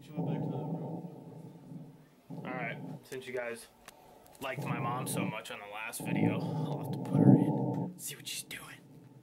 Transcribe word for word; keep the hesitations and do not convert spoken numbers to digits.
Alright, since you guys liked my mom so much on the last video, I'll have to put her in, see what she's doing.